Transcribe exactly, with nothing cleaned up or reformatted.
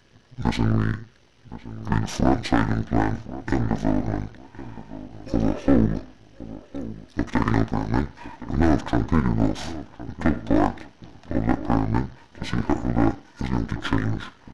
Recently, been front-siding plan and development of a whole octagonal pyramid, and now I've truncated off the top part of that pyramid to see how that is going to change